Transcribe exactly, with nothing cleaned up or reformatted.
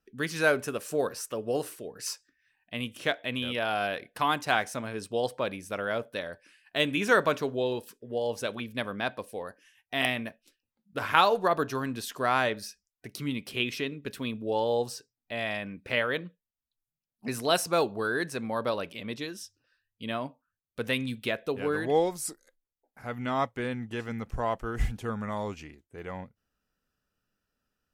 reaches out to the Force, the Wolf Force, and he and he yep. uh, contacts some of his wolf buddies that are out there. And these are a bunch of wolf wolves that we've never met before. And the how Robert Jordan describes the communication between wolves and Perrin is less about words and more about like images, you know. But then you get the yeah, word. The wolves have not been given the proper terminology. They don't.